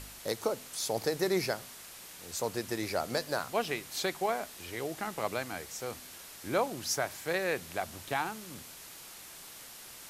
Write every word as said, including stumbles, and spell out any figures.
Écoute, ils sont intelligents. Ils sont intelligents. Maintenant... Moi, j'ai, tu sais quoi? J'ai aucun problème avec ça. Là où ça fait de la boucane,